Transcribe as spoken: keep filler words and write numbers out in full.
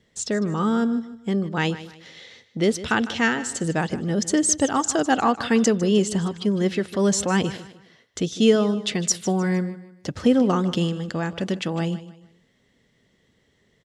sister, mom, and wife. This podcast is about hypnosis, but also about all kinds of ways to help you live your fullest life, to heal, transform, to play the long game and go after the joy.